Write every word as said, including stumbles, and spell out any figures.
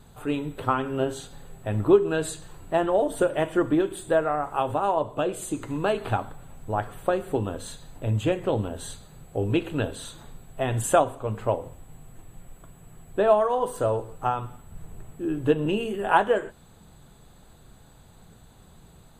suffering, kindness, and goodness, and also attributes that are of our basic makeup, like faithfulness and gentleness, or meekness and self-control. There are also um, the need, other